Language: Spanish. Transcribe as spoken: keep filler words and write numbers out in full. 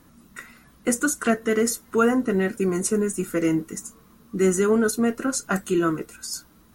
Estos cráteres pueden tener dimensiones diferentes, desde unos metros a kilómetros.